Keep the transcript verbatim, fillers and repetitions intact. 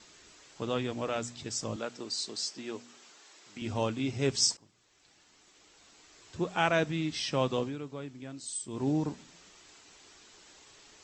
خدایا ما را از کسالت و سستی و بیحالی حفظ کن. تو عربی شادابی رو گاهی میگن سرور،